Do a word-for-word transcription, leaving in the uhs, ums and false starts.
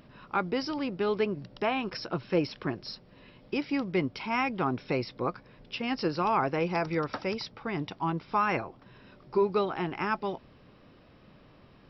are busily building banks of face prints. If you've been tagged on Facebook, chances are they have your face print on file. Google and Apple